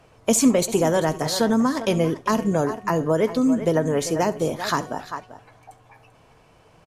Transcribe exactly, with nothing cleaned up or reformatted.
Es investigadora taxónoma en el Arnold Arboretum de la Universidad de Harvard.